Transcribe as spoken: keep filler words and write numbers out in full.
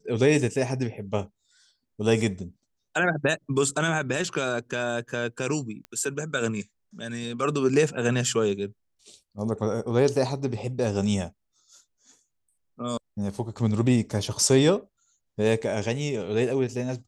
قليل تلاقي حد بيحبها، قليل جدا. انا ما بحبها، بص انا ما بحبهاش ك ك ك كروبي، بس انا بحب اغانيها. يعني برضو ليا في اغانيها شويه كده. اقول لك قليل تلاقي حد بيحب اغانيها. اه. يعني فكك من روبي كشخصيه، هي كاغاني قليل قوي تلاقي ناس